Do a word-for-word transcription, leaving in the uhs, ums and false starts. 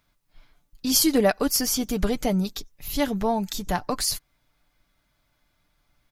Issu de la haute société britannique, Firbank quitta Oxford